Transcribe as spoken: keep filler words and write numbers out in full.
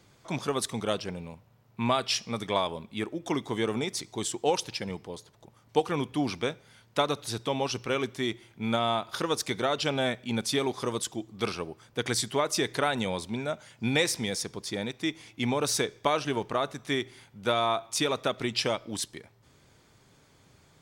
hrvatskom građaninu mač nad glavom, jer ukoliko vjerovnici koji su oštećeni u postupku pokrenu tužbe, tada se to može preliti na hrvatske građane i na cijelu Hrvatsku državu. Dakle, situacija je krajnje ozbiljna, ne smije se podcijeniti i mora se pažljivo pratiti da cijela ta priča uspije.